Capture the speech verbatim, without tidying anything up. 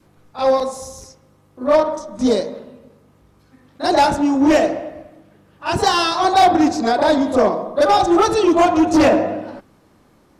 I was rocked there. Then they asked me where. I said, ah, under bridge now, that U-turn. They asked me, what did you go do there?